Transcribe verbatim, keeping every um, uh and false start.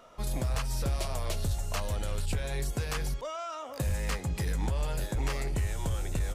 What's my sauce? All I know is chase this.